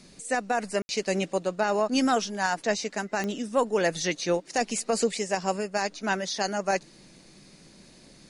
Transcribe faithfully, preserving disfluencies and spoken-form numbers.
Za bardzo mi się to nie podobało. Nie można w czasie kampanii i w ogóle w życiu w taki sposób się zachowywać. Mamy szanować